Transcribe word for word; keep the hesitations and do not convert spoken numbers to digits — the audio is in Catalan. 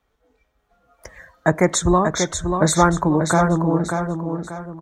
Aquests blocs es van col·locar damunt